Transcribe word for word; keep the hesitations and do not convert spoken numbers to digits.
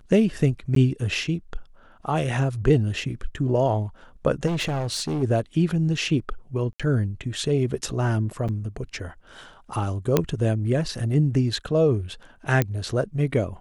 They think me a sheep. I have been a sheep too long, but they shall see that even the sheep will turn to save its lamb from the butcher. I'll go to them, yes, and in these clothes. Agnes, let me go.